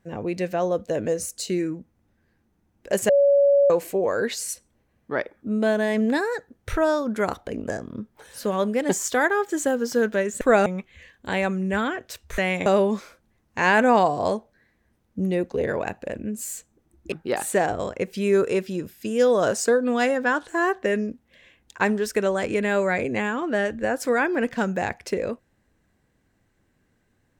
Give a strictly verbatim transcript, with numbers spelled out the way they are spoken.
Now we develop them as two essentially force. Right. But I'm not pro dropping them. So I'm going to start off this episode by saying pro. I am not pro at all nuclear weapons. Yeah. So if you if you feel a certain way about that, then I'm just going to let you know right now that that's where I'm going to come back to.